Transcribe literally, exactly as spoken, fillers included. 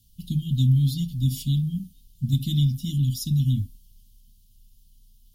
des musiques des films desquels ils tirent leur scénario.